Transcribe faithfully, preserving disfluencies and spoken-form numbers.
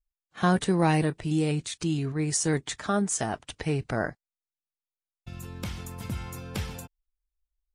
How to write a PhD research concept paper.